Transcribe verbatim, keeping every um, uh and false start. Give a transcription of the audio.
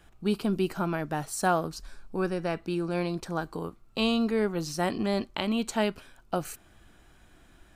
we can become our best selves, whether that be learning to let go of anger, resentment, any type of